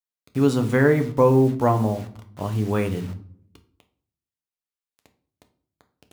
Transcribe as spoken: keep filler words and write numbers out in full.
He was a very Beau Brummel while he waited.